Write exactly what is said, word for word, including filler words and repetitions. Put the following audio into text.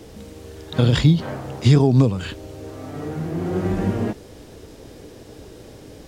Regie Hero Muller.